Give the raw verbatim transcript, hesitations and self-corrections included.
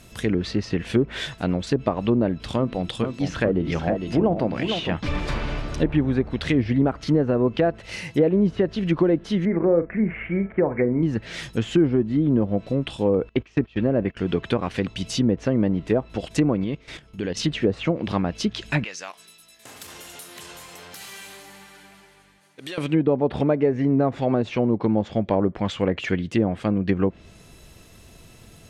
après le cessez-le-feu annoncé par Donald Trump entre Israël et l'Iran. Vous l'entendrez. Et puis vous écouterez Julie Martinez, avocate, et à l'initiative du collectif Vivre Clichy qui organise ce jeudi une rencontre exceptionnelle avec le docteur Raphaël Pitti, médecin humanitaire, pour témoigner de la situation dramatique à Gaza. Bienvenue dans votre magazine d'information. Nous commencerons par le point sur l'actualité et enfin nous développons